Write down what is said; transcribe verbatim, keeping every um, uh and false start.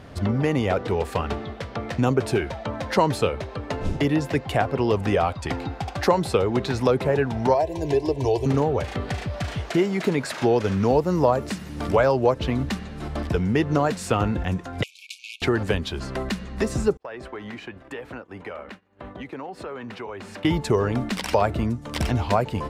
many outdoor fun. Number two, Tromsø. It is the capital of the Arctic. Tromsø, which is located right in the middle of northern Norway. Here you can explore the northern lights, whale watching, the midnight sun, and nature adventures. This is a place where you should definitely go. You can also enjoy ski touring, biking, and hiking.